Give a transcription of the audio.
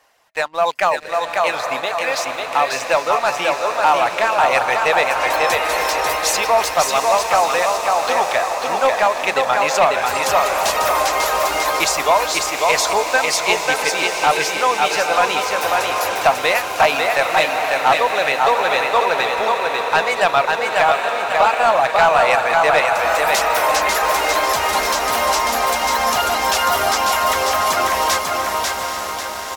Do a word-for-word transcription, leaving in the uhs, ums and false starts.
amb l'alcalde els dimecres a les deu del matí a la Cala R T V. Si vols parlar amb l'alcalde, truca, no cal que demanis hora. I si vols, escolta'ns en diferit a les nou i mitja de la nit. També a internet a w w w punt amellamar punt cat barra la Cala R T V.